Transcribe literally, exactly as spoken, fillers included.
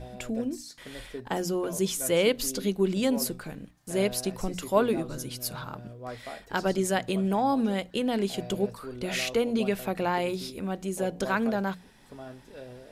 tun, also sich selbst regulieren zu können, selbst die Kontrolle über sich zu haben. Aber dieser enorme innerliche Druck, der ständige Vergleich, immer dieser Drang danach,